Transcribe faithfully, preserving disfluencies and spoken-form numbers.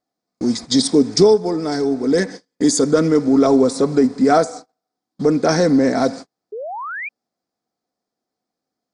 जिसको जो बोलना है वो बोले। इस सदन में बोला हुआ शब्द इतिहास बनता है। मैं आज